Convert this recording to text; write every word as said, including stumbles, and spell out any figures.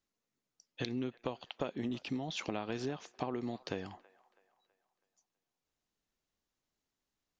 Elle ne porte pas uniquement sur la réserve parlementaire.